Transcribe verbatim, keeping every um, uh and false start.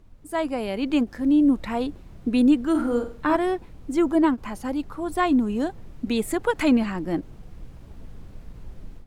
जायगायारि देंखोनि नुथाय, बेनि गोहो आरो जिउगोनां थासारिखौ जाय नुयो बेसो फोथायनो हागोन।